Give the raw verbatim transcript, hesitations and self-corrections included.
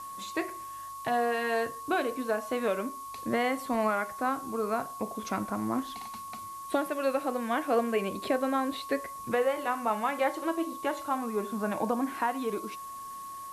Ee, böyle güzel, seviyorum. Ve son olarak da burada da okul çantam var. Sonrasında burada da halım var. Halım da yine Ikea'dan almıştık. Ve de lambam var. Gerçi buna pek ihtiyaç kalmadı, görüyorsunuz. Hani odamın her yeri ışık.